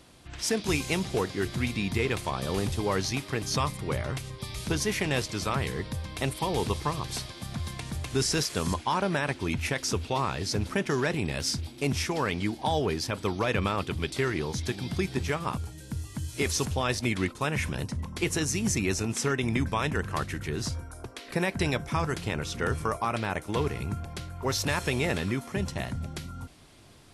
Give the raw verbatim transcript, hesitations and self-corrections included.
Simply import your three D data file into our ZPrint software, position as desired, and follow the prompts. The system automatically checks supplies and printer readiness, ensuring you always have the right amount of materials to complete the job. If supplies need replenishment, it's as easy as inserting new binder cartridges, connecting a powder canister for automatic loading, or snapping in a new print head.